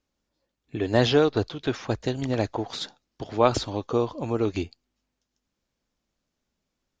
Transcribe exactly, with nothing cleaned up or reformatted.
Le nageur doit toutefois terminer la course pour voir son record homologué.